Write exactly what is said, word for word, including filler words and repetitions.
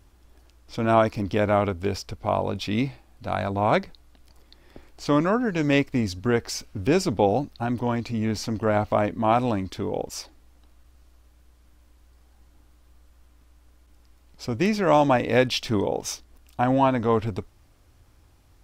So now I can get out of this topology dialog. So in order to make these bricks visible, I'm going to use some graphite modeling tools. So these are all my edge tools. I want to go to the